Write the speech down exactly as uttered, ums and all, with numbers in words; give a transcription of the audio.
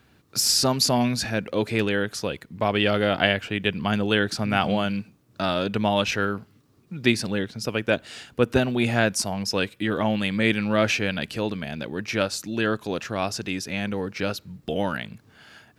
some songs had okay lyrics, like Baba Yaga. I actually didn't mind the lyrics on that mm-hmm. one. Uh, Demolisher, decent lyrics and stuff like that. But then we had songs like You're Only, Made in Russia, and I Killed a Man that were just lyrical atrocities and or just boring.